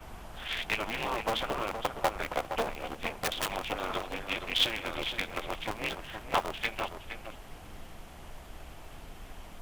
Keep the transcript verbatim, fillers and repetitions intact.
Y lo mismo me pasa con el con el cartón, en que pasamos en el dos mil dieciséis de doscientos ocho mil a doscientos